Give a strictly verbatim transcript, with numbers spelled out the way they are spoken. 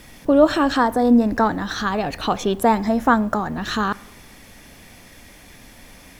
คุณลูกค้าคะใจเย็นๆก่อนนะคะเดี๋ยวขอชี้แจงให้ฟังก่อนนะคะ